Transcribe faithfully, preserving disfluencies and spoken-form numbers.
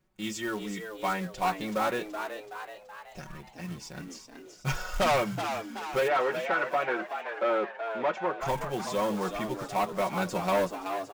easier we find talking about it. That makes any sense. um, but yeah, we're just trying to find a, a much more comfortable zone where people can talk about mental health